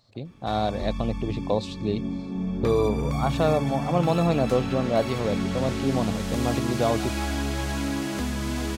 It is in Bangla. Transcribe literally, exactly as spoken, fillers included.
কি। আর এখন একটু বেশি কস্টলি। তো আশা ম- আমার মনে হয় না দশ জন রাজি হবে আর কি। তোমার কি মনে হয় সেন্ট মার্টিন কি যাওয়া উচিত?